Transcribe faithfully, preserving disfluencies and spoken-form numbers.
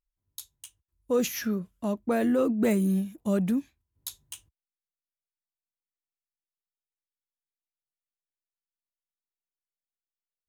Oṣù Ọ̀pẹ ló gbẹ̀yìn ọdún.